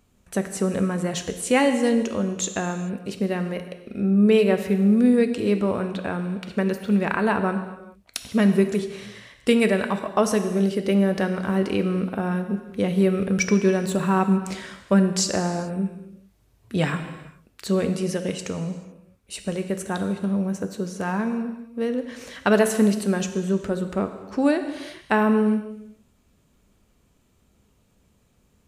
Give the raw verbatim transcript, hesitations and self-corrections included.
Transaktionen immer sehr speziell sind und ähm, ich mir da me- mega viel Mühe gebe und ähm, ich meine, das tun wir alle, aber ich meine wirklich Dinge, dann auch außergewöhnliche Dinge dann halt eben äh, ja hier im, im Studio dann zu haben und ähm, ja, so in diese Richtung. Ich überlege jetzt gerade, ob ich noch irgendwas dazu sagen will, aber das finde ich zum Beispiel super, super cool. Ähm,